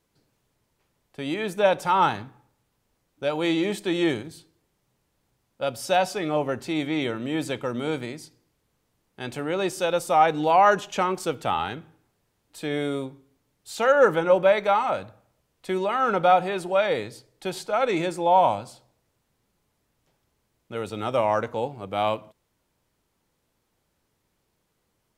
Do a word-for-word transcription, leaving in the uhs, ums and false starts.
to use that time that we used to use obsessing over T V or music or movies, and to really set aside large chunks of time to serve and obey God, to learn about His ways, to study His laws. There was another article about